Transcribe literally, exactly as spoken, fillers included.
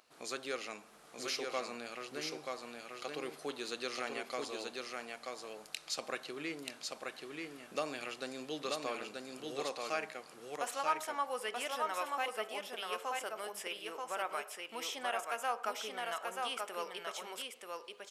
задержан вышеуказанный гражданин, который в ходе задержания оказывал, задержания оказывал сопротивление, сопротивление. Данный гражданин был доставлен, гражданин был в город Харьков. По словам самого задержанного, в Харьков он приехал с одной целью – воровать. Мужчина рассказал, как именно он действовал и почему